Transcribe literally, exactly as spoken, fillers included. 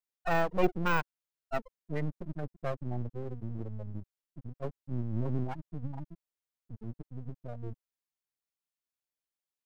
uh, mee te maken. Dat is een beetje zo van andere woorden die hier ook een nominatie maken.